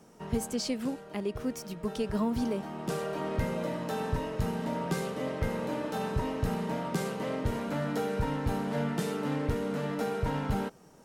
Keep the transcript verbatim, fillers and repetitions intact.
Restez chez vous, à l'écoute du Bouquet Grandvillais.